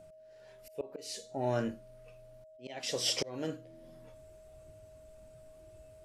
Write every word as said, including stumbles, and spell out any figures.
Focus on the actual strumming.